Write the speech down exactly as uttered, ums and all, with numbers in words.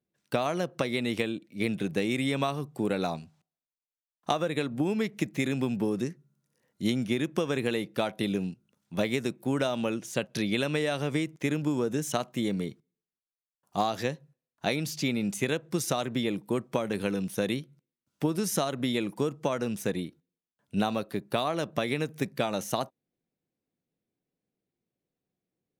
காலப்பயணிகள் என்று தைரியமாக கூறலாம். அவர்கள் பூமிக்கு திரும்பும்போது இங்கிருப்பவர்களை காட்டிலும் வயது கூடாமல் சற்று இளமையாகவே திரும்புவது சாத்தியமே. ஆக ஐன்ஸ்டீனின் சிறப்பு சார்பியல் கோட்பாடுகளும் சரி, பொது சார்பியல் கோட்பாடும் சரி, நமக்கு கால பயணத்துக்கான சாத்